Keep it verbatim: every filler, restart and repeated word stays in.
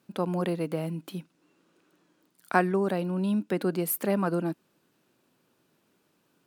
tuo amore redenti. Allora, in un impeto di estrema donazione,